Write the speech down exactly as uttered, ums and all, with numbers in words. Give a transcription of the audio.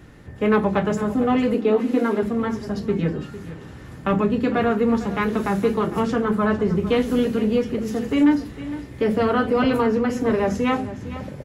και να αποκατασταθούν όλοι οι δικαιούχοι και να βρεθούν μέσα στα σπίτια τους. Από εκεί και πέρα ο Δήμος θα κάνει το καθήκον όσον αφορά τις δικές του λειτουργίες και τις ευθύνες και θεωρώ ότι όλοι μαζί με συνεργασία